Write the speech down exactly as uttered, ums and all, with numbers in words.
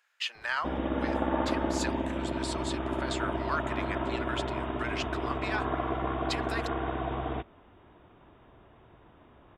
Now with Tim Silk, who's an associate professor of marketing at the University of British Columbia. Tim, thanks.